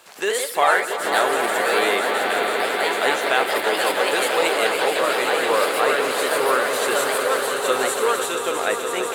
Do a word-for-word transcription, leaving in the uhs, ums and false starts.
This part, now we create an ice path that goes over this way and over into our item storage system. So the storage system, I think,